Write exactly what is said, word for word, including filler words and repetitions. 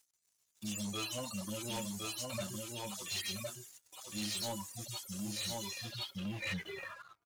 Ils ont besoin d'un besoin, besoin d'un besoin professionnel, des gens de comportement, des gens de comportement.